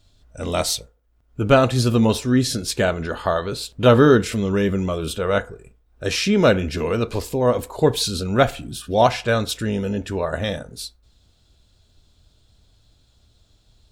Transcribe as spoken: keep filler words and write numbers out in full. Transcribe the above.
and lesser. The bounties of the most recent scavenger harvest diverged from the Raven Mothers directly, as she might enjoy the plethora of corpses and refuse washed downstream and into our hands.